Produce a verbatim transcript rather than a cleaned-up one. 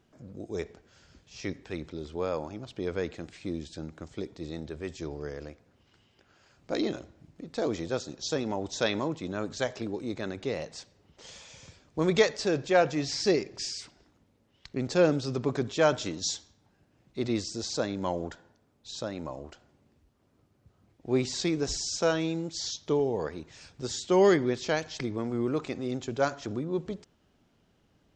whip, shoot people as well. He must be a very confused and conflicted individual, really. But, you know, it tells you, doesn't it? Same old, same old. You know exactly what you're going to get. When we get to Judges six, in terms of the book of Judges, it is the same old, same old. We see the same story. The story which actually, when we were looking at the introduction, we would be